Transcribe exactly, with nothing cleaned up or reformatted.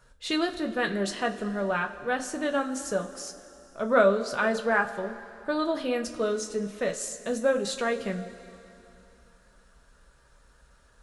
She lifted Ventnor's head from her lap, rested it on the silks, arose, eyes wrathful, her little hands closed in fists, as though to strike him.